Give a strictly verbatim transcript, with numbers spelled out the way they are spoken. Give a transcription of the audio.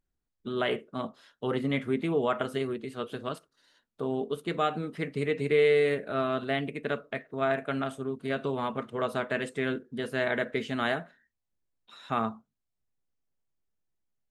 Life originate हुई थी, वो वाटर से ही हुई थी सबसे फर्स्ट। तो उसके बाद में फिर धीरे धीरे लैंड की तरफ एक्वायर करना शुरू किया, तो वहां पर थोड़ा सा टेरेस्ट्रियल जैसा एडेप्टेशन आया। हाँ